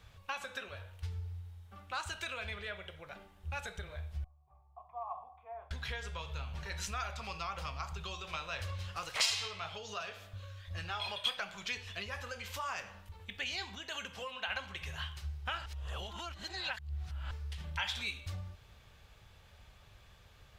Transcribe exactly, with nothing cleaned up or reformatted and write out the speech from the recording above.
நான் செத்துருவேன். நான் செத்துருவேன் நீ வெளியே விட்டு போட்டா. நான் செத்துருவேன். Who cares? Who cares about them? Okay, this is not a Tamil Nadham. I have to go live my life. I was a caterpillar my whole life, and now I'm a pattan poochie, and you have to let me fly. இப்போ ஏன் வீட்டை விட்டு போகணும்னு அடம் பிடிக்கிறா? Huh? Actually,